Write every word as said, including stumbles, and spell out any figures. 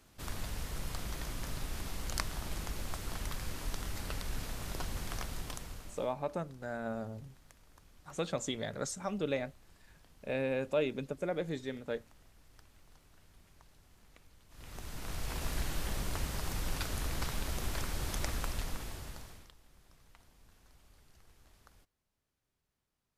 صراحة آه، ما حصلش نصيب يعني، بس الحمد لله يعني. آه، طيب انت بتلعب ايه في الجيم طيب؟